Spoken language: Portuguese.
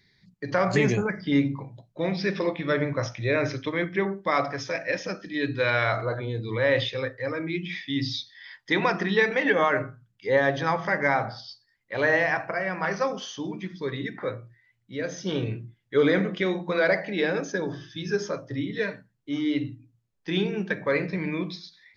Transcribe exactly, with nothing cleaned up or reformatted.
Eu tava Diga. pensando aqui, co- como você falou que vai vir com as crianças, eu tô meio preocupado, que essa, essa trilha da Lagoinha do Leste, ela, ela é meio difícil. Tem uma trilha melhor, que é a de Naufragados. Ela é a praia mais ao sul de Floripa, e assim, eu lembro que eu, quando eu era criança, eu fiz essa trilha e trinta, quarenta minutos.